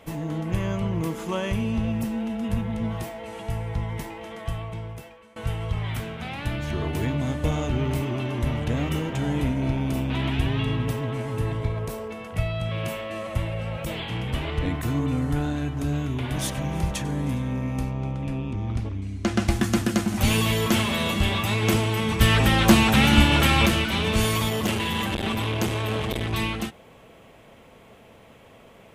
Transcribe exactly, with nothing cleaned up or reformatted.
in the flame. Throw away my bottle down the drain. Ain't gonna ride that whiskey train.